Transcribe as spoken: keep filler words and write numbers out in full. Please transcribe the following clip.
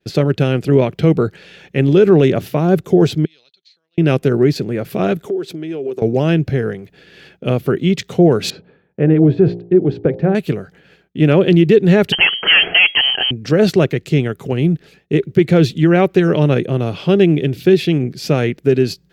the summertime through October, and literally a five-course meal. I took Charlene out there recently, a five-course meal with a wine pairing uh, for each course, and it was just, it was spectacular, you know, and you didn't have to dress like a king or queen it, because you're out there on a on a hunting and fishing site that is